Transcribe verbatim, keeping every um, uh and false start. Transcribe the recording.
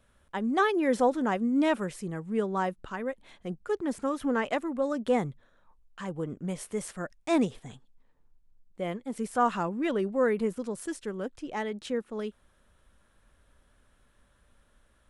I'm nine years old and I've never seen a real live pirate, and goodness knows when I ever will again. I wouldn't miss this for anything." Then, as he saw how really worried his little sister looked, he added cheerfully,